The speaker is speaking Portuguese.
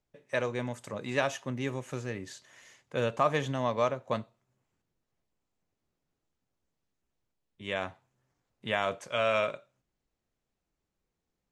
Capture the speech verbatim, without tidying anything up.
era o Game of Thrones. E acho que um dia vou fazer isso. Uh, talvez não agora, quando. Yeah. Yeah. Uh,